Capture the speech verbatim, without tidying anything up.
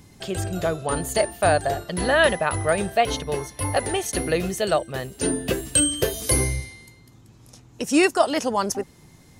Kids can go one step further and learn about growing vegetables at Mister Bloom's allotment. If you've got little ones with